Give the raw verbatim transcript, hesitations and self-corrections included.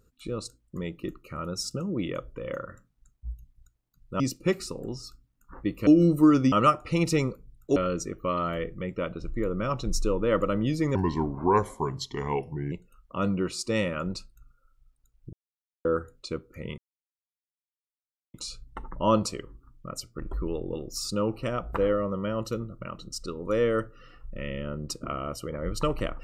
just make it kind of snowy up there. Now these pixels, because over the, I'm not painting, because if I make that disappear, the mountain's still there, but I'm using them as a reference to help me understand where to paint onto. That's a pretty cool little snow cap there on the mountain. The mountain's still there, and uh, so we now have a snow cap.